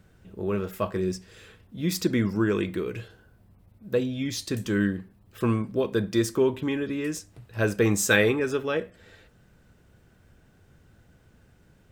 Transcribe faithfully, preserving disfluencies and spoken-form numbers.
or whatever the fuck it is, used to be really good. They used to do, from what the Discord community is, has been saying as of late,